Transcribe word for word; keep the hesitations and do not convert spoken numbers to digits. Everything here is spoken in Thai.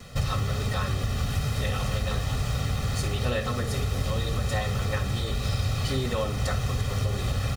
ทำดำเนินการในเราไม่ได้สิ่งนี้ก็เลยต้องเป็นสิ่งที่ผมต้องมาแจ้งงานที่ที่โดนจับกดตรงนี้